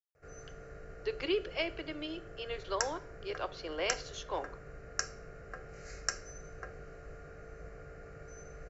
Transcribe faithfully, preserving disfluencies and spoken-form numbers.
De grypepidemy yn ús lân giet op syn lêste skonk.